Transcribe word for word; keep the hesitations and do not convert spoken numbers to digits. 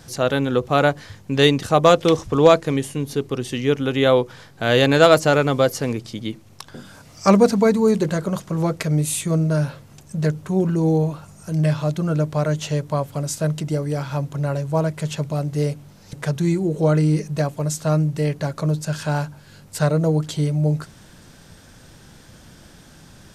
څارنې لپاره د انتخاباتو خپلواک کمیسیون څه پروسیجر لري او یعنې دغه څارنه باید څنګه کیږي؟ البته باید ووایو د ټاکنو خپلواک کمیسیون د ټولو نهادونو لپاره چې په افغانستان کې دی او یا هم په نړیواله کچه باندې که دوی وغواړي د افغانستان د ټاکنو څخه څارنه وکړي، موږ